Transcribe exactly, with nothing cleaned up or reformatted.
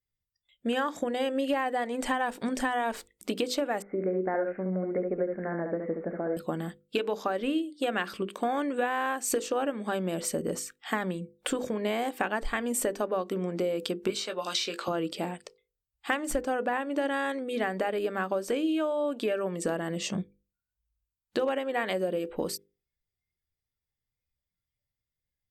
میان خونه میگردن این طرف اون طرف، دیگه چه وسیله‌ای براشون مونده که بتونن ازش استفاده کنن؟ یه بخاری، یه مخلوط کن و سشوار موهای مرسدس. همین. تو خونه فقط همین سه تا باقی مونده که بشه باهاش یه کاری کرد. همین سه تا رو برمی‌دارن میرن در یه مغازه‌ای و گرو میذارنشون. دوباره میرن اداره پست.